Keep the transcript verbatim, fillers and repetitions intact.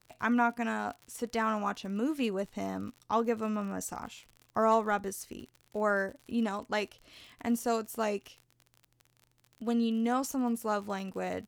I'm not going to sit down and watch a movie with him. I'll give him a massage, or I'll rub his feet, or, you know, like, and so it's like, when you know someone's love language,